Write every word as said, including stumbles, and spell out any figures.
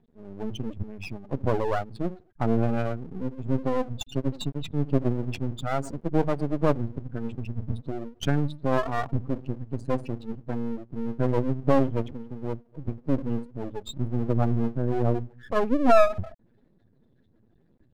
łączyliśmy się o pole łańcuch, ale myśmy to chcieli, chcieliśmy, kiedy mieliśmy czas i to było bardzo wygodne. Spotykaliśmy się po prostu często, a krótkie takie sesje, dzięki temu materiał mógł dojrzeć, można było obiektywnie spojrzeć na zbudowanie materiału.